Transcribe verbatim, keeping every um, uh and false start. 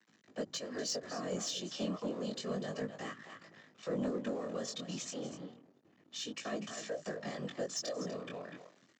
But to her surprise, she came only to another back, for no door was to be seen. She tried the further end, but still no door.